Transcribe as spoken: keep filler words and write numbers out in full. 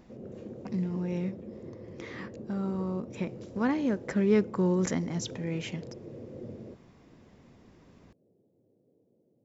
No way. Oh, okay. What are your career goals and aspirations?